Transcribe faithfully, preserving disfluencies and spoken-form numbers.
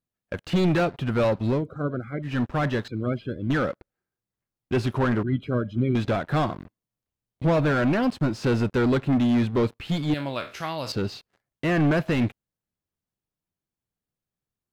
have teamed up to develop low-carbon hydrogen projects in Russia and Europe. This according to recharge news dot com. While their announcement says that they're looking to use both P E M electrolysis and methane